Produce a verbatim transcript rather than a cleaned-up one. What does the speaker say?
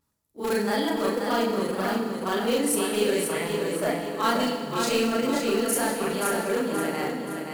ஒரு நல்ல பகுப்பாய்வு நிறுவனம் பல்வேறு சேவைகளை வழங்குகிறது. அதில் விஷயமறிந்த தொழில்சார் பணியாளர்களும் உள்ளனர்.